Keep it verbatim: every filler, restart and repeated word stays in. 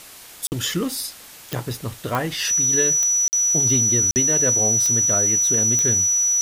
Zum Schluss gab es noch drei Spiele, um den Gewinner der Bronzemedaille zu ermitteln.